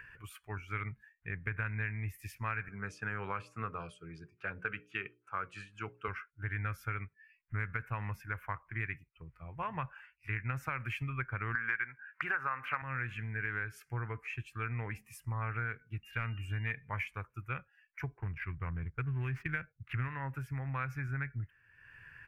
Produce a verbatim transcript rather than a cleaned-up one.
bu sporcuların bedenlerinin istismar edilmesine yol açtığını daha sonra izledik. Yani tabii ki tacizci doktor Larry Nassar'ın müebbet almasıyla farklı bir yere gitti o dava ama Larry Nassar dışında da Karolilerin biraz antrenman rejimleri ve spora bakış açılarının o istismarı getiren düzeni başlattığı da çok konuşuldu Amerika'da. Dolayısıyla iki bin on altı Simone Biles'i izlemek müthiş.